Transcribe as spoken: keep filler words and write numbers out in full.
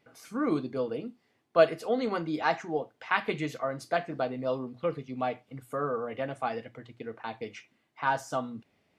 through the building, but it's only when the actual packages are inspected by the mailroom clerk that you might infer or identify that a particular package has some